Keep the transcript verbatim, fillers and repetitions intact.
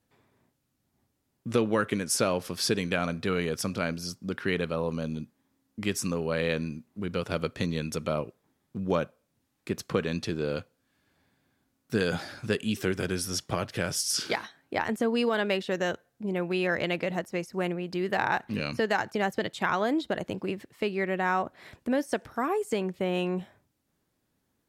the work in itself of sitting down and doing it. Sometimes the creative element gets in the way, and we both have opinions about what gets put into the the the ether that is this podcast. Yeah. Yeah. And so we want to make sure that, you know, we are in a good headspace when we do that. Yeah. So that, you know, that's been a challenge, but I think we've figured it out. The most surprising thing,